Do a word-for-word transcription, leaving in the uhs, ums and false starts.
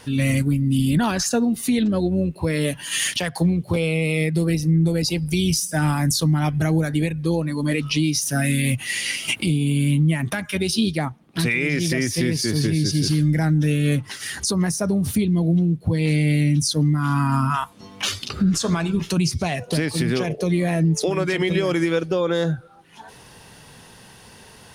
quindi no, è stato un film comunque, cioè comunque dove, dove si è vista insomma la bravura di Verdone come regista e, e niente, anche De Sica. Sì, sì, sì, sì, sì, sì, sì, un grande, insomma è stato un film comunque insomma insomma di tutto rispetto, sì, ecco, sì, un certo livello, uno dei certo migliori livello. Di Verdone?